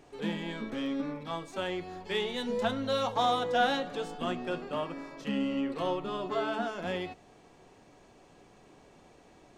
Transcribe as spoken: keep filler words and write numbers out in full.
The ring of safe, being tender-hearted, just like a dove, she rode away.